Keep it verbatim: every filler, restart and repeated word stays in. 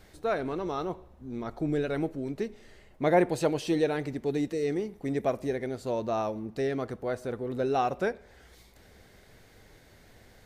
E mano a mano accumuleremo punti. Magari possiamo scegliere anche tipo dei temi, quindi partire, che ne so, da un tema che può essere quello dell'arte.